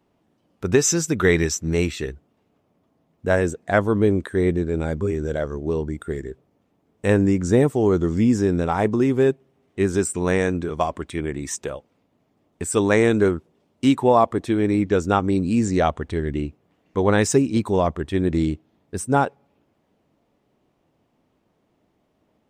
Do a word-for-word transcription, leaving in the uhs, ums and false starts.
But this is the greatest nation that has ever been created, and I believe that ever will be created. And the example or the reason that I believe it is it's the land of opportunity still. It's the land of equal opportunity. Does not mean easy opportunity. But when I say equal opportunity, it's not